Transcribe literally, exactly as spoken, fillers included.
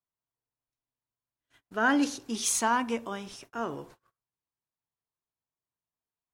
Wahrlich, ich sage euch auch,